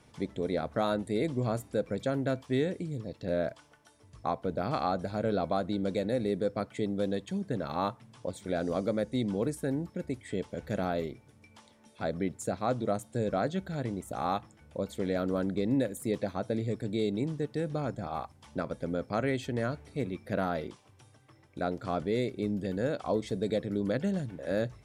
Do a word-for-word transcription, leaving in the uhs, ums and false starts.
Victoria ප්‍රාන්තයේ ගෘහස්ත ප්‍රචණ්ඩත්වය ඉහළට. අපදා ආධාර ලබා දීම ගැන ලේබර් පක්ෂයෙන් වන චෝදනා ඔස්ට්‍රේලියානු අගමැති මොරිසන් ප්‍රතික්ෂේප කරයි. හයිබ්‍රිඩ් සහ දුරස්ථ රාජකාරි නිසා ඔස්ට්‍රේලියානුවන්ගෙන් සියයට හතළිහකගේ නින්දට බාධා නවතම පර්යේෂණයක් හෙළි කරයි. ලංකාවේ ඉන්ධන ඖෂධ ගැටලු මැඩලන්න